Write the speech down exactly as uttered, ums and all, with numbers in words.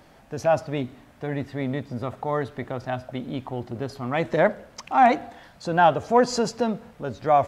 This has to be thirty-three newtons, of course, because it has to be equal to this one right there. All right, so now the force system, let's draw